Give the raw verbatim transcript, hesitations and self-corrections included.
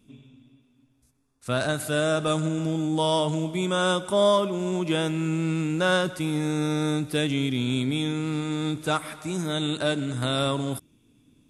فأثابهم الله بما قالوا جنات تجري من تحتها الأنهار